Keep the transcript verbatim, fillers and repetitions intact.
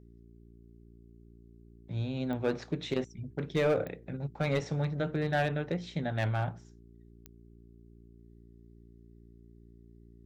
E não vou discutir assim, porque eu, eu não conheço muito da culinária nordestina, né? Mas